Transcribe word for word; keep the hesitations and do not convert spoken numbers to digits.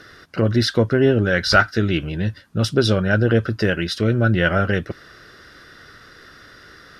Pro discoperir le exacte limine, nos besonia de repeter isto in maniera repetite.